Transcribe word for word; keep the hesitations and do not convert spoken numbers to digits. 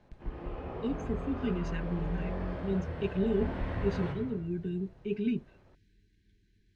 Ook vervoegingen zijn belangrijk, want ik loop is een ander woord dan ik liep.